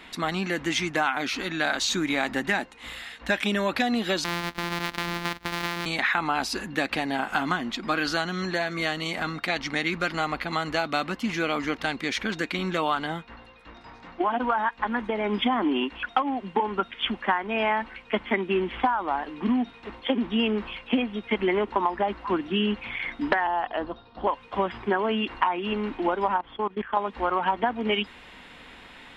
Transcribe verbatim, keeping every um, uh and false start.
عثمانی لە دژی داعش لە سووریا دەدات. تەقینەوەکانی غەزانی حەماس دەکەنە ئامانج. بەڕێزانم لە میانەی ئەم کاتژمێری بەرنامەکەماندا بابەتی جۆراوجۆرتان پێشکەش دەکەین لەوانە واروەها ئەمە دەرەنجامی ئەو بۆمبە بچووکانەیە کە چەندین ساڵە گروپ چەندین هێزی تر لەنێو کۆمەلگای کوردی بە قۆستنەوەی ئاین وەروەها سۆردی خەڵک وەروەها دابوونەری